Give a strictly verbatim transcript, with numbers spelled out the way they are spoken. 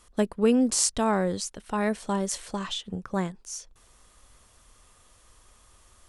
Like winged stars, the fireflies flash and glance.